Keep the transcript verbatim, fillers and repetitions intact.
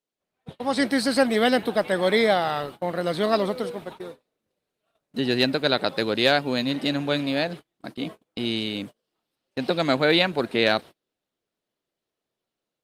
¿Cómo sentiste el nivel en tu categoría con relación a los otros competidores? Yo siento que la categoría juvenil tiene un buen nivel aquí y siento que me fue bien porque a,